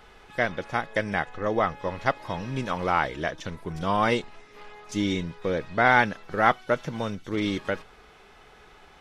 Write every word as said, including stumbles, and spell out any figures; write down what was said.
การปะทะกันหนักระหว่างกองทัพของมินอองไลน์และชนกลุ่มน้อยจีนเปิดบ้านรับรัฐมนตรี